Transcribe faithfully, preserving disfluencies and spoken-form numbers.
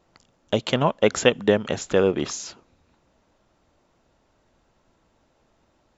I cannot accept them as terrorists.